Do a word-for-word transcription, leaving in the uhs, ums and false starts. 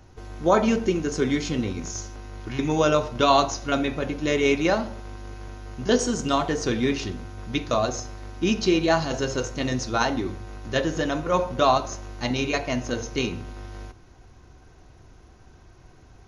What do you think the solution is? Removal of dogs from a particular area? This is not a solution because each area has a sustenance value, that is the number of dogs an area can sustain.